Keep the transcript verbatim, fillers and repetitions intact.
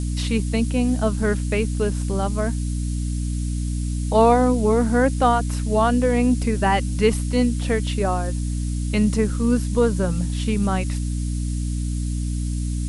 she thinking of her faithless lover? Or were her thoughts wandering to that distant churchyard, into whose bosom she might